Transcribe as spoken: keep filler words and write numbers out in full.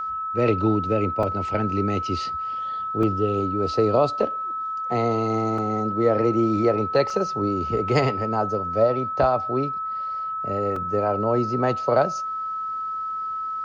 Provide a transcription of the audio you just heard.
very good, very important friendly matches with the U S A roster. And we are ready here in Texas. We, again, another very tough week. Uh, there are no easy match for us.